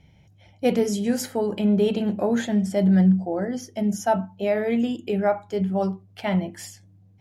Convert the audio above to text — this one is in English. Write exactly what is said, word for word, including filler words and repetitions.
It is useful in dating ocean sediment cores and sub-aerially erupted volcanics.